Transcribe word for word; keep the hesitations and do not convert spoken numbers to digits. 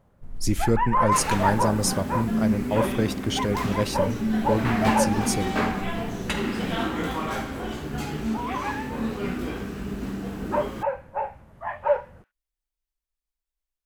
Sie führten als gemeinsames Wappen einen aufrecht gestellten Rechen, Bogen mit sieben Zinken.